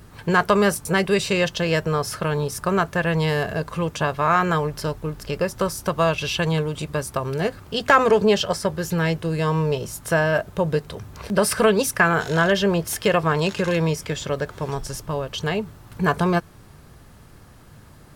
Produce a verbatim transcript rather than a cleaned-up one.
Natomiast znajduje się jeszcze jedno schronisko na terenie Kluczewa, na ulicy Okulskiego. Jest to Stowarzyszenie Ludzi Bezdomnych i tam również osoby znajdują miejsce pobytu. Do schroniska należy mieć skierowanie, kieruje Miejski Ośrodek Pomocy Społecznej. Natomiast